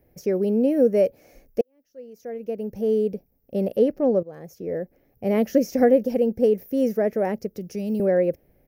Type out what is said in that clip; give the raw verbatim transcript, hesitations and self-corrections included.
This year, we knew that they actually started getting paid in April of last year and actually started getting paid fees retroactive to January of